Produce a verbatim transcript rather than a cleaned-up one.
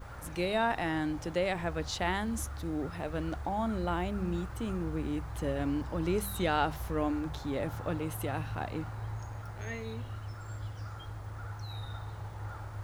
It's Gea, and today I have a chance to have an online meeting with um, Olesya from Kiev. Olesya, hi. Hi.